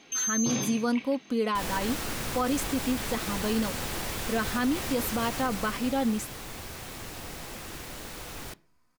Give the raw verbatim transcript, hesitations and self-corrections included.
हामी जीवनको पीडादायी परिस्थिति चाहदैनौँ र हामी त्यसबाट बाहिर निस्